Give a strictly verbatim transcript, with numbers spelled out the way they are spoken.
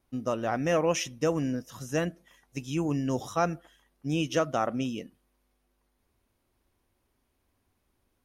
نضل عميروش ddaw n texzant deg yiwen n uxxam n yiǧadarmiyen.